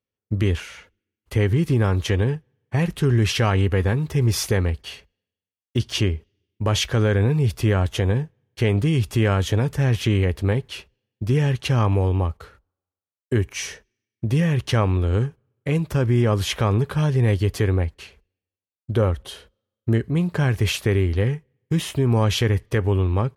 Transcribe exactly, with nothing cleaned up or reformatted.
bir. Tevhid inancını her türlü şaibeden temizlemek. iki. Başkalarının ihtiyacını kendi ihtiyacına tercih etmek, diğer kâm olmak. üç. Diğer kâmlığı en tabii alışkanlık haline getirmek. dört. Mümin kardeşleriyle hüsnü muaşerette bulunmak,